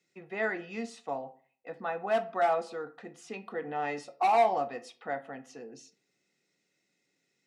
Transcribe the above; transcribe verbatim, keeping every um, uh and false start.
It would be very useful if my web browser could synchronize all of its preferences.